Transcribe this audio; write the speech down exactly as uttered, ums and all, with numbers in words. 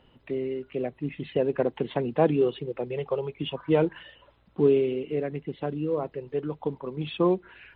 de que la crisis sea de carácter sanitario, sino también económico y social, pues era necesario atender los compromisos